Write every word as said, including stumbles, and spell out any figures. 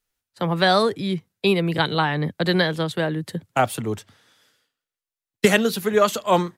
som har været i en af migrantlejrene, og den er altså også værd at lytte til. Absolut. Det handlede selvfølgelig også om